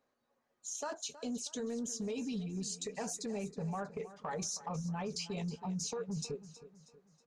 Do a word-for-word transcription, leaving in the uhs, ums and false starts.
Such instruments may be used to estimate the market price of Knightian uncertainty.